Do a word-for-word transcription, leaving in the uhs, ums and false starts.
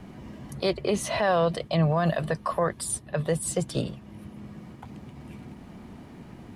It is held in one of the courts of the city.